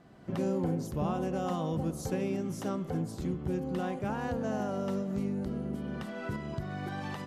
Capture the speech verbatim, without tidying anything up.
Go and spoil it all, but saying something stupid like I love you.